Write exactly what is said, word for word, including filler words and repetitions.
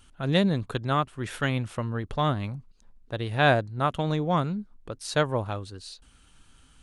Olenin could not refrain from replying that he had not only one, but several houses.